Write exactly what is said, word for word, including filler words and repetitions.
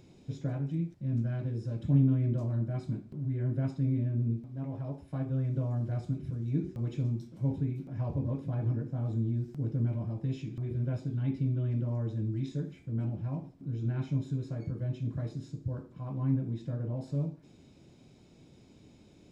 the strategy, and that is a twenty million dollars investment. We are investing in mental health, five billion dollars investment for youth, which will hopefully help about five hundred thousand youth with their mental health issues. We've invested nineteen million dollars in research for mental health. There's a National Suicide Prevention Crisis Support Hotline that we started also.